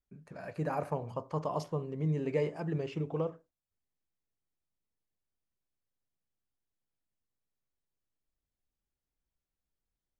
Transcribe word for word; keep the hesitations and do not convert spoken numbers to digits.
تبقى اكيد عارفه ومخططه اصلا لمين اللي جاي قبل ما يشيلوا كولر.